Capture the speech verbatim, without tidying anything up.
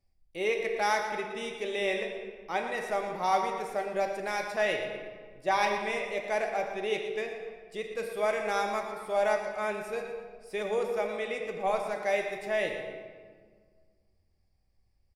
एक टा कृतिक लेल अन्य सम्भावित संरचना छै जाहिमे एकर अतिरिक्त चित्तस्वर नामक स्वरक अंश सेहो सम्मिलित भऽ सकैत छै।